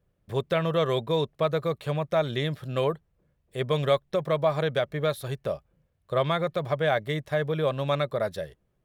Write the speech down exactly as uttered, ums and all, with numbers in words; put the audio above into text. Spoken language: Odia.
ଭୂତାଣୁର ରୋଗ ଉତ୍ପାଦକ କ୍ଷମତା ଲିମ୍ଫ୍ ନୋଡ୍ ଏବଂ ରକ୍ତ ପ୍ରବାହରେ ବ୍ୟାପିବା ସହିତ କ୍ରମାଗତ ଭାବେ ଆଗେଇଥାଏ ବୋଲି ଅନୁମାନ କରାଯାଏ ।